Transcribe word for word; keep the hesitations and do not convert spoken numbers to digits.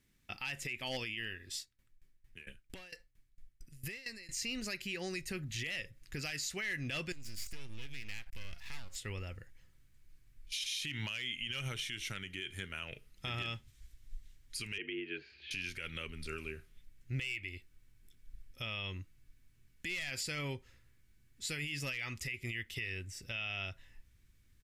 I take all of yours. Yeah. But then it seems like he only took Jed, because I swear Nubbins is still living at the house or whatever. She might. You know how she was trying to get him out? Uh-huh. Get, so maybe he just she just got Nubbins earlier. Maybe. Um, but yeah, so so he's like, I'm taking your kids. Uh,